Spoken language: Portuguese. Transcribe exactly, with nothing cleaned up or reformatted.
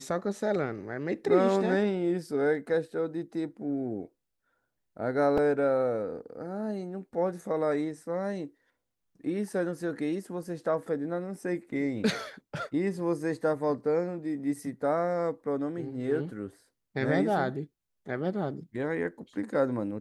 só cancelando. É meio triste, Não, né? nem isso. É questão de tipo, a galera. Ai, não pode falar isso. Ai, isso é não sei o que. Isso você está ofendendo a não sei quem. Isso você está faltando de, de citar pronomes Uhum. neutros. É Não é isso? verdade. É verdade. E aí é complicado, mano.